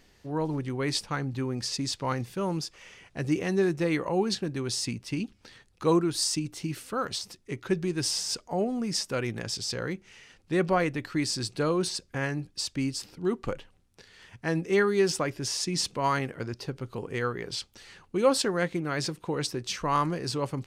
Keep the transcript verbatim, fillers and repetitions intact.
world would you waste time doing C-spine films? At the end of the day, you're always going to do a C T. Go to C T first. It could be the only study necessary. Thereby, it decreases dose and speeds throughput. And areas like the C-spine are the typical areas. We also recognize, of course, that trauma is often